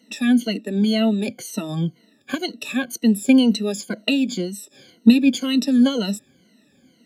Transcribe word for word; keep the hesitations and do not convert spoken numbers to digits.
translate the Meow Mix song. Haven't cats been singing to us for ages? Maybe trying to lull us?